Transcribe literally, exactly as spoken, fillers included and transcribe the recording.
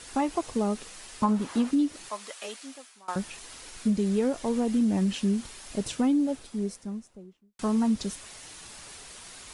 Five o'clock on the evening of the eighteenth of March, in the year already mentioned, a train left Euston Station for Manchester.